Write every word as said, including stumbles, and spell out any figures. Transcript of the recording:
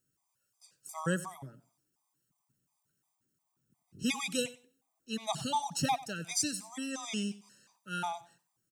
for everyone. Here we get in the whole chapter, this is really uh,